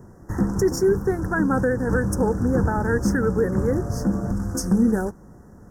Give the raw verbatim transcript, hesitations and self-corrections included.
Did you think my mother never told me about our true lineage? Do you know